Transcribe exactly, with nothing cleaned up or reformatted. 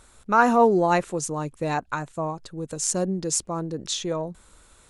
My whole life was like that, I thought, with a sudden despondent chill.